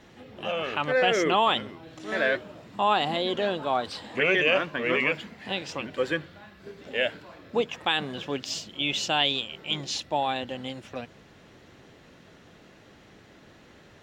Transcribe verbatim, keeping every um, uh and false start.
Oh, Hammerfest nine. Hello. Hi, how you doing, guys? Good, yeah, man. Really good. Excellent. Buzzing. Yeah. Which bands would you say inspired and influenced?